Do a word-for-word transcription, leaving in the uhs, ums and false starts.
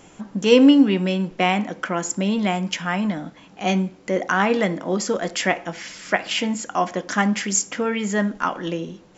Gaming remained banned across mainland China, and the island also attracts a fraction of the country's tourism outlay.